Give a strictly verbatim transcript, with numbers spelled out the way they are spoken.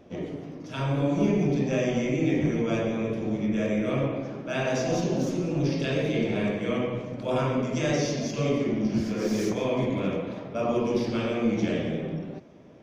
همراهی متدینین پیروبران توحیدی در ایران بر اساس اصول مشترک این ادیان با همدیگه از چیزهایی که وجود داره دفاع میکنن و با دشمنان میجنگن.